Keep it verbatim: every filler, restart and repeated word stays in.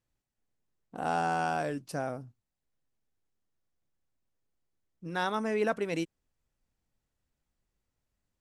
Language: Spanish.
Ay, chao. Nada más me vi la primerita.